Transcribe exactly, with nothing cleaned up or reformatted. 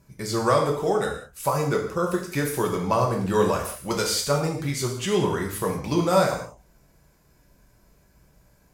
is around the corner. Find the perfect gift for the mom in your life with a stunning piece of jewelry from Blue Nile.